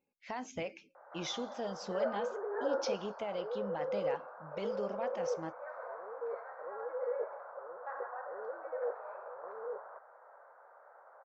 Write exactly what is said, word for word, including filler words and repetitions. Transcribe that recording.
Hansek izutzen zuenaz hitz egitearekin batera beldur bat asmatu.